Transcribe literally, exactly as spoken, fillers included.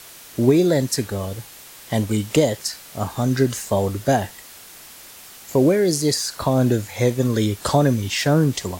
we lend to God, and we get a hundredfold back. For where is this kind of heavenly economy shown to us?